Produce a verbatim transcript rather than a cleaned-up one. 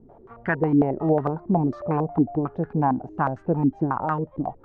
Kada je u ovakvom sklopu početna sastavnica auto